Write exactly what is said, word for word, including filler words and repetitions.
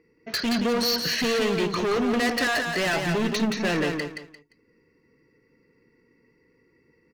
Tribus fehlen die Kronblätter der Blüten völlig.